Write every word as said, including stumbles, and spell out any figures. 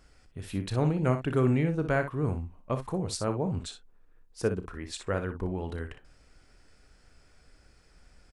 "If you tell me not to go near the back room, of course I won't," said the priest, rather bewildered.